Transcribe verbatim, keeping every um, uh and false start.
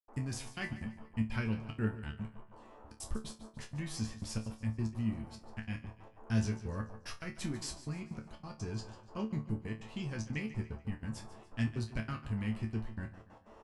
In this fragment, entitled Underground, this person introduces himself and his views, and, as it were, tried to explain the causes owing to which he has made his appearance and was bound to make his appearance.